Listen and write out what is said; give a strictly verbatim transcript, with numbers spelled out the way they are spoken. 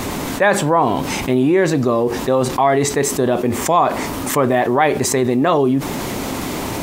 That's wrong. And years ago, there was artists that stood up and fought for that right to say that no, you